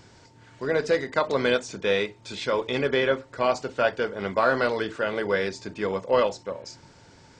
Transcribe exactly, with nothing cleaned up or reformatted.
We're going to take a couple of minutes today to show innovative, cost-effective, and environmentally friendly ways to deal with oil spills.